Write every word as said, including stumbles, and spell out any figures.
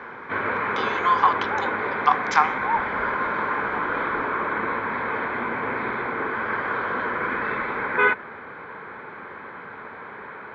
Do you know how to cook bak chang?